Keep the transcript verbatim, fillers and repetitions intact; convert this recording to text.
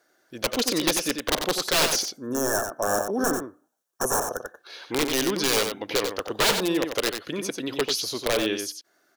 И, допустим, если пропускать не ужин, а завтрак, многие люди, во-первых, так удобнее, во-вторых, в принципе, не хочется с утра есть.